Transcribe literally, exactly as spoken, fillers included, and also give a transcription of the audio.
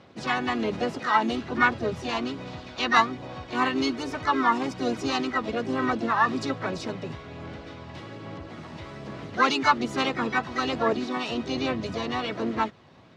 परिचालना निर्देशक अनिल कुमार तुलसियानी एवं यार निर्देशक महेश तुलसियानी विरोध में अभियोग कर गौरी विषय कहवाक गले गौरी जड़े इंटीरियर डिजाइनर एवं